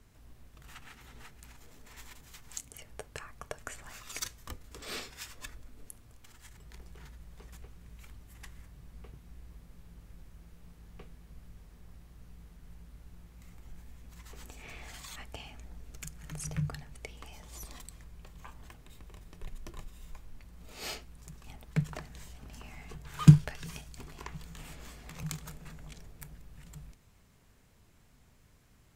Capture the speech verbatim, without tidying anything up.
See what the back looks like. Okay, let's take one of these and put them in here. Put it in here.